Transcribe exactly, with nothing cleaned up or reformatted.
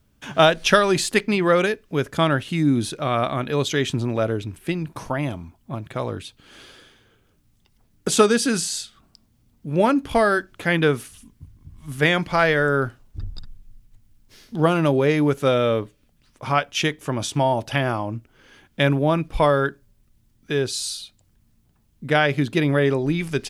Uh, Charlie Stickney wrote it with Connor Hughes uh, on illustrations and letters and Finn Cram on colors. So this is one part kind of vampire running away with a hot chick from a small town, and one part this guy who's getting ready to leave the